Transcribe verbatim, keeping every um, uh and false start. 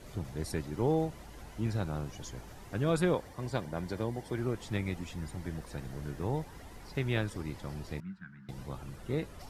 메시지로 인사 나눠주셨어요. 안녕하세요. 항상 남자다운 목소리로 진행해주시는 성빈 목사님, 오늘도 세미한 소리 정세미 자매님과 함께